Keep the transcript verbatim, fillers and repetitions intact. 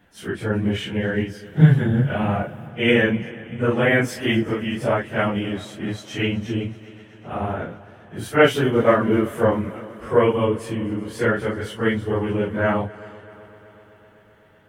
returned missionaries. uh, and the landscape of Utah County is, is changing, uh, especially with our move from Provo to Saratoga Springs, where we live now.